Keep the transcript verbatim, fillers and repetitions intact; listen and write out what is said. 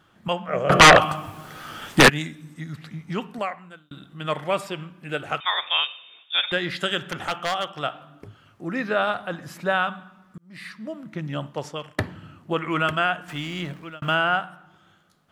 موضع غرق، يعني يطلع من من الرسم إلى الحقيقة، لا يشتغل في الحقائق لا. ولذا الإسلام مش ممكن ينتصر، والعلماء فيه علماء